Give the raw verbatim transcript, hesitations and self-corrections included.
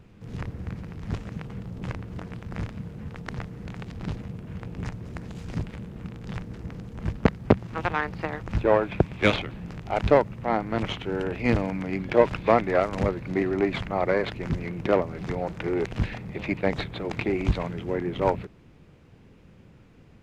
On the line, sir. George? Yes, sir. I talked to Prime Minister Hume. You can talk to Bundy. I don't know whether it can be released or not. Ask him. You can tell him if you want to. If, if he thinks it's okay, he's on his way to his office.